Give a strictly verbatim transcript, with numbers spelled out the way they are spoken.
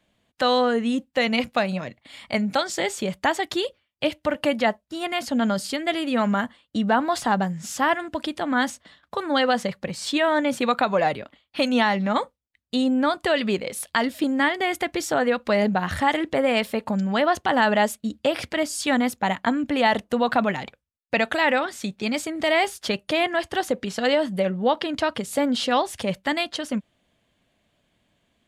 todito en español. Entonces, si estás aquí, es porque ya tienes una noción del idioma y vamos a avanzar un poquito más con nuevas expresiones y vocabulario. Genial, ¿no? Y no te olvides, al final de este episodio puedes bajar el P D F con nuevas palabras y expresiones para ampliar tu vocabulario. Pero claro, si tienes interés, chequea nuestros episodios del Walking Talk Essentials que están hechos en